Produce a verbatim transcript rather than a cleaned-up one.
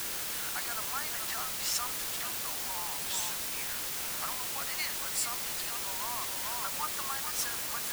I got a mind to tell me something's gonna go wrong soon here. I don't know what it is, but something's gonna go wrong. I want the mind that says, what